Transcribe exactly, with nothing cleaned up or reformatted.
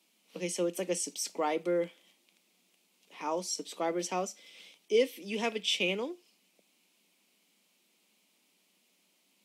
Okay, so it's like a subscriber house, subscriber's house. If you have a channel,